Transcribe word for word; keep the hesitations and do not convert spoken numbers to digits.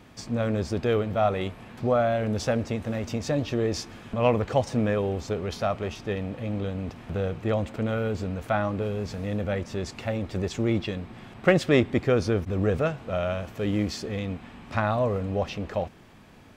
It's known as the Derwent Valley, where in the seventeenth and eighteenth centuries a lot of the cotton mills that were established in England, the, the entrepreneurs and the founders and the innovators came to this region, principally because of the river uh, for use in power and washing cotton.